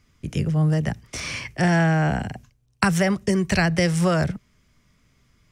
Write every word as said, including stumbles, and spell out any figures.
Politic, vom vedea. Uh, avem într-adevăr